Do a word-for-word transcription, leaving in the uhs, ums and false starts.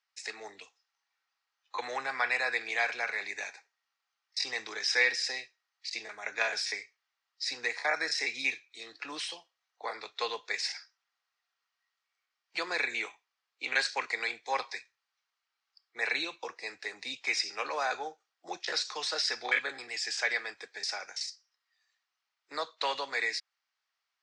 este mundo, como una manera de mirar la realidad, sin endurecerse, sin amargarse, sin dejar de seguir incluso cuando todo pesa. Yo me río, y no es porque no importe. Me río porque entendí que si no lo hago, muchas cosas se vuelven innecesariamente pesadas. No todo merece